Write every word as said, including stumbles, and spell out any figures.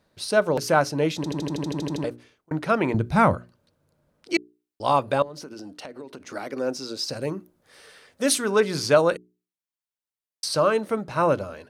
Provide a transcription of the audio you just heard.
several assassinations when coming into power. You know, the law of balance that is integral to Dragonlance as a setting? This religious zealot, sign from Paladine,